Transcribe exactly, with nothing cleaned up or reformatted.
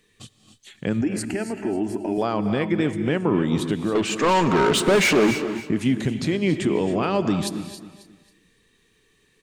And these chemicals allow negative memories to grow stronger, especially if you continue to allow these